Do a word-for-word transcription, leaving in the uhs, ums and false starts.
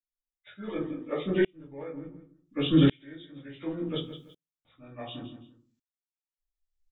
Türen in öffentlichen Gebäuden müssen sich stets in Richtungen des Betrachters öffnen lassen.